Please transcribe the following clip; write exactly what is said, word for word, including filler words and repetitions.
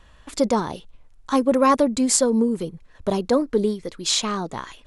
have to die, I would rather do so moving, but I don't believe that we shall die.